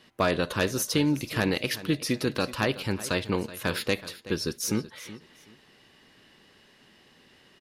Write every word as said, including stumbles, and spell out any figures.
Bei Dateisystemen, die keine explizite Dateikennzeichnung versteckt besitzen,